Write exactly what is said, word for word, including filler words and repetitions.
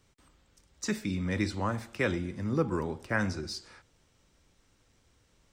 Tiffee met his wife Kelly in Liberal, Kansas.